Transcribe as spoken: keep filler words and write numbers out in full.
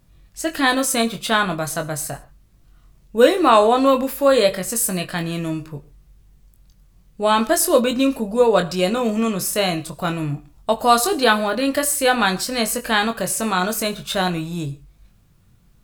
Sekan no sen twetwa no basabasa. Wei ma wono abufo ye kesesene kane no mpo. Wampese obedi nkuguo wode na ohunu no sen tokwa no mu. Okoso de ahoden kase amanche na sekan no kase ma no sen twetwa no yie.